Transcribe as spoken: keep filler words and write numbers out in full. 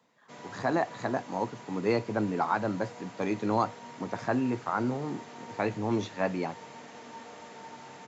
وخلق خلق مواقف كوميدية كده من العدم، بس بطريقة إن هو متخلّف عنهم، متخلّف إن هو مش غبي يعني.